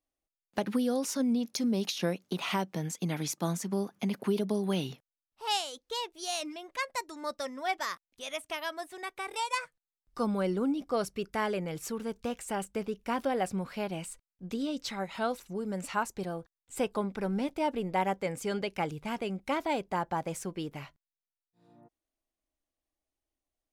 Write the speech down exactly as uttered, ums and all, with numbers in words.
But we also need to make sure it happens in a responsible and equitable way. ¡Hey! ¡Qué bien! ¡Me encanta tu moto nueva! ¿Quieres que hagamos una carrera? Como el único hospital en el sur de Texas dedicado a las mujeres, D H R Health Women's Hospital se compromete a brindar atención de calidad en cada etapa de su vida.